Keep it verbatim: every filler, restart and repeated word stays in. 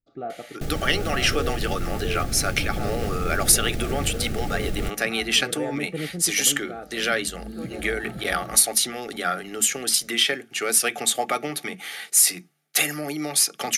Rien que dans les choix d'environnement déjà, ça clairement, euh, alors c'est vrai que de loin tu te dis bon bah il y a des montagnes et des châteaux, mais c'est juste que déjà ils ont une gueule, il y a un sentiment, il y a une notion aussi d'échelle, tu vois, c'est vrai qu'on se rend pas compte, mais c'est tellement immense quand tu